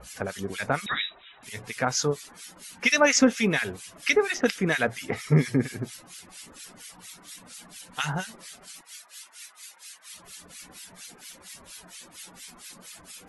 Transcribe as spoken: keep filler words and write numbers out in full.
a la película también. En este caso, ¿qué te pareció el final? ¿Qué te pareció el final a ti? Ajá.